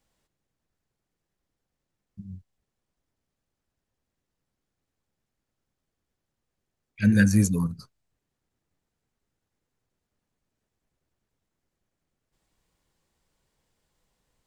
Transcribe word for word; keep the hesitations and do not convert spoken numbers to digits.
كان لذيذ برضه.